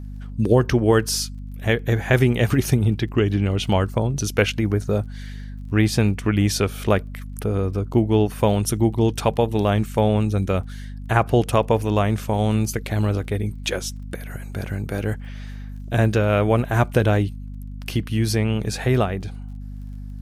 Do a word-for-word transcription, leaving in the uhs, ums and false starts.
more towards ha- having everything integrated in our smartphones, especially with the recent release of like the, the Google phones, the Google top-of-the-line phones and the Apple top-of-the-line phones. The cameras are getting just better and better and better. And uh, one app that I keep using is Halide.